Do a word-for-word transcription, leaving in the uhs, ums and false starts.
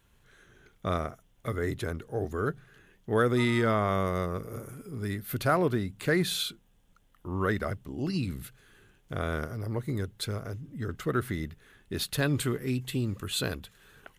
uh, of eight and over, where the uh, the fatality case rate, I believe, uh, and I'm looking at, uh, at your Twitter feed, is ten to eighteen percent.